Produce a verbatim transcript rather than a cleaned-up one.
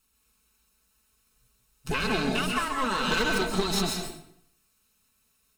That is a question.